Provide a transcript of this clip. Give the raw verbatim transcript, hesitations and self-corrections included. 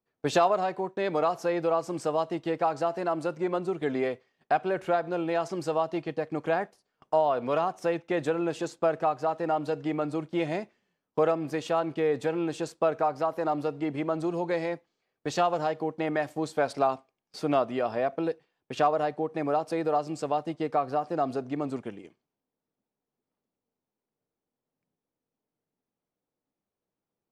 Peshawar high court ने मुराद सईद और आसिम सवाती के कागजात नामजदगी मंजूर कर लिए। एपलेट ट्राइब्यूनल ने आसिम सवाती के टेक्नोक्रेट्स और मुराद सईद के जनरल नशिस्त पर कागजात नामजदगी मंजूर किए हैं। खुर्रम ज़ीशान के जनरल नशिस्त पर कागजात नामजदगी भी मंजूर हो गए हैं। पेशावर हाईकोर्ट ने महफूज फैसला सुना दिया है। पेशावर हाईकोर्ट ने मुराद सईद और आसिम सवाती के कागजात नामजदगी मंजूर कर लिए।